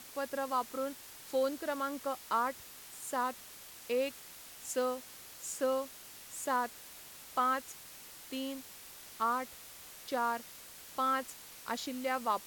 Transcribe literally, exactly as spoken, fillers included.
ओळखपत्र वापरून फोन क्रमांक आठ सात एक स स सात पांच तीन आठ चार पांच आशिल्ल्या वाप